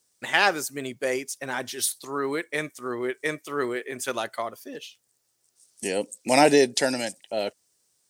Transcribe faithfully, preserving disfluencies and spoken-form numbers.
have as many baits, and I just threw it and threw it and threw it until I caught a fish. Yep. When I did tournament uh,